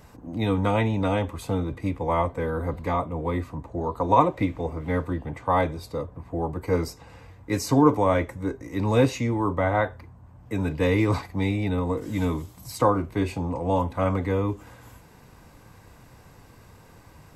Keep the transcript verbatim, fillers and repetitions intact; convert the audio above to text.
you know, ninety-nine percent of the people out there have gotten away from pork. A lot of people have never even tried this stuff before because it's sort of like, the, unless you were back in the day like me, you know, you know, started fishing a long time ago,